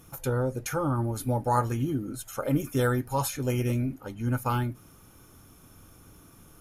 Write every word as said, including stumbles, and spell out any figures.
After the term was more broadly used for any theory postulating a unifying